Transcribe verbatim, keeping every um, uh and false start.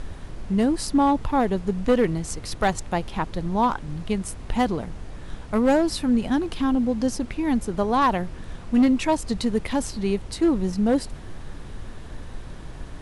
No small part of the bitterness expressed by Captain Lawton against the peddler arose from the unaccountable disappearance of the latter when entrusted to the custody of two of his most